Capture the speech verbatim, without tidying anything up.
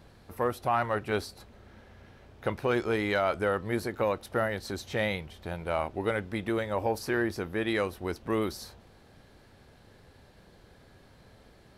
The first time are just completely, uh, their musical experience has changed, and uh, we're going to be doing a whole series of videos with Bruce.